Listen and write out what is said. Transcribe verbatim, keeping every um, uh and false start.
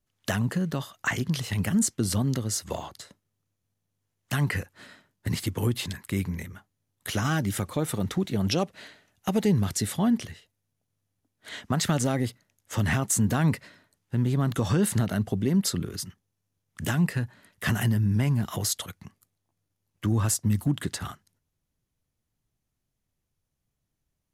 Danke, doch eigentlich ein ganz besonderes Wort. Danke, wenn ich die Brötchen entgegennehme. Klar, die Verkäuferin tut ihren Job, aber den macht sie freundlich. Manchmal sage ich von Herzen Dank, wenn mir jemand geholfen hat, ein Problem zu lösen. Danke kann eine Menge ausdrücken. Du hast mir gut getan.